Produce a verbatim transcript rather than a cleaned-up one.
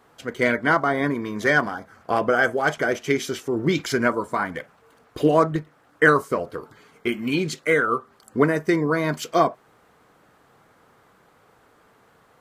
mechanic, not by any means am I, uh, but I've watched guys chase this for weeks and never find it. Plugged air filter. It needs air. When that thing ramps up,